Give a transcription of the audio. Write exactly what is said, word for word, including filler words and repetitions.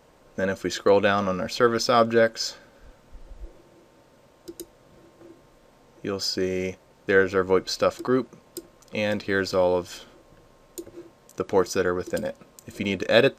Then if we scroll down on our service objects, you'll see there's our VoIP stuff group, and here's all of the ports that are within it. If you need to edit